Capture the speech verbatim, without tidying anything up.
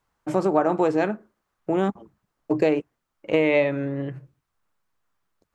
Alfonso Cuarón puede ser. Uno. Ok. Em,